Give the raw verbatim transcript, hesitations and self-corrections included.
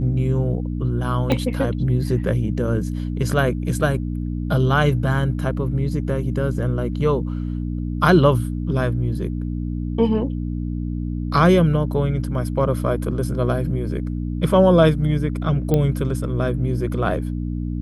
new lounge type music that he does. It's like it's like a live band type of music that he does, and like, yo, I love live music. Mm-hmm. I am not going into my Spotify to listen to live music. If I want live music, I'm going to listen to live music live.